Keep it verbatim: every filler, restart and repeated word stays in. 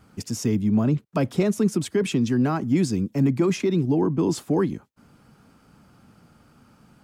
is to save you money by canceling subscriptions you're not using and negotiating lower bills for you.